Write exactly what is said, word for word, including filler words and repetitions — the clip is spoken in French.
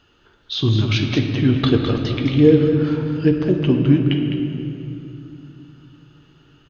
Son architecture très particulière répond au but